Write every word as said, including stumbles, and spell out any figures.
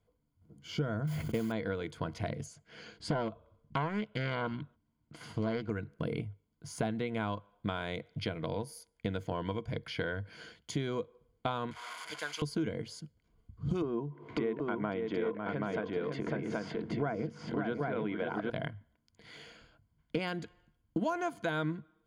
Sure. In my early twenties. So I am flagrantly sending out my genitals in the form of a picture to um, potential suitors. Who did I might do, I might do, consented to. Right. We're just right, going to leave it out there. And one of them